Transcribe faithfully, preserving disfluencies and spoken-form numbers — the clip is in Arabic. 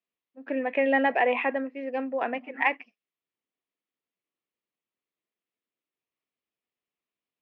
ممكن المكان اللي أنا أبقى رايحاه ده ما فيش جنبه أماكن أكل.